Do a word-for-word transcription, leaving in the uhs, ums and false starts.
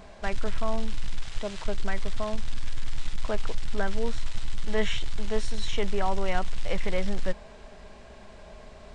microphone, double click microphone, click levels. This sh this is, should be all the way up. If it isn't, then